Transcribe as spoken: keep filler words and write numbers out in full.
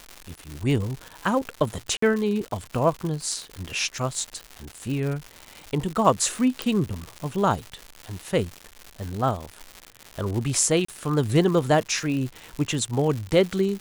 if you will, out of the tyranny of darkness and distrust and fear, into God's free kingdom of light and faith and love, and will be safe from the venom of that tree which is more deadly